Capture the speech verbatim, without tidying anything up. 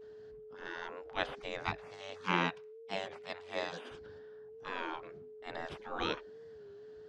um, whiskey that he had aged in his, um, in his garage.